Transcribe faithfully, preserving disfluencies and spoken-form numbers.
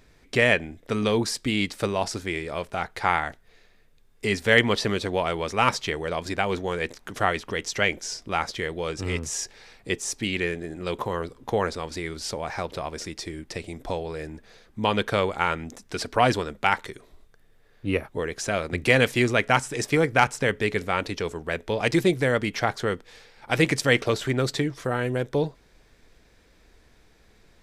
Again, the low speed philosophy of that car is very much similar to what I was last year, where obviously that was one of the Ferrari's great strengths last year, was mm. its its speed in, in low cor- corners. And obviously it was sort of helped obviously to taking pole in Monaco and the surprise one in Baku. Yeah, where it excelled. And again, it feels like that's it feels like that's their big advantage over Red Bull. I do think there'll be tracks where I think it's very close between those two, Ferrari and Red Bull.